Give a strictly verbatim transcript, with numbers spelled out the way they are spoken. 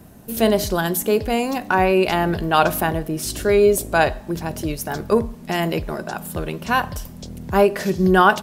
Finished landscaping. I am not a fan of these trees, but we've had to use them. Oh, and ignore that floating cat. I could not